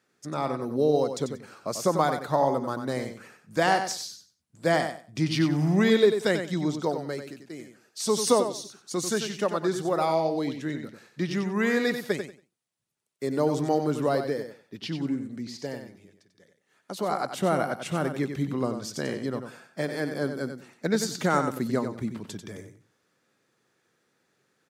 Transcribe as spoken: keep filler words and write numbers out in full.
It's not an award to me or somebody calling my name. That's that. Did you really think you was going to make it then? So, so, so since you're talking about this is what I always dreamed of, did you really think in those moments right there that you would even be standing here today? That's why I try to, I try to give people understand, you know, and, and, and, and, and this is kind of for young people today.